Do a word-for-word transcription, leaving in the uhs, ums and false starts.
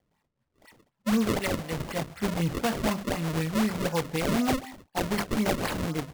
Nouvelle aide perçue des soixante-cinq de l'Union européenne à destination des